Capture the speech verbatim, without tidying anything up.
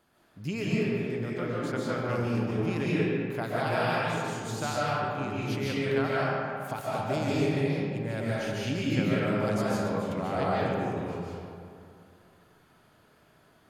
dire integratori servono dire cagare sul sacco di ricerca fatta bene in R C G che randomized control trial